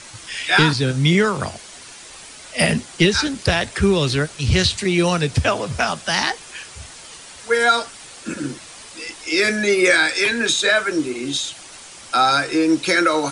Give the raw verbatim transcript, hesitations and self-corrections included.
yeah. is a mural. And isn't that cool? Is there any history you want to tell about that? Well, in the uh, in the seventies, uh, in Kent, Ohio,